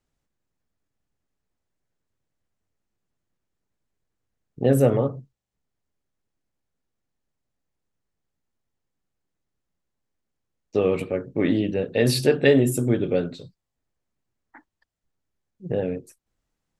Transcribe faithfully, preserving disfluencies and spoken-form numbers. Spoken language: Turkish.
Ne zaman? Doğru bak bu iyiydi. Enişte en iyisi buydu bence. Evet.